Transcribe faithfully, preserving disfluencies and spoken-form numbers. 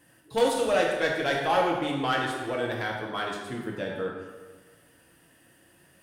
Close to what I expected. I thought it would be minus one and a half or minus two for Denver.